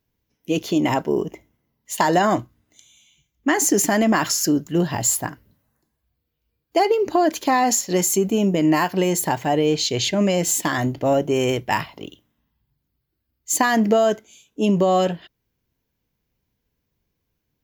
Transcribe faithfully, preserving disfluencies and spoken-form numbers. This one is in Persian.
یکی نبود. سلام، من سوسن مقصودلو هستم. در این پادکست رسیدیم به نقل سفر ششم سندباد بحری. سندباد این بار